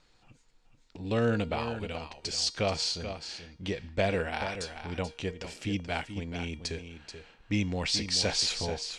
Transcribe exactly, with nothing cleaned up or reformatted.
learn about, we don't discuss and get better at. We don't get the feedback we need to be more successful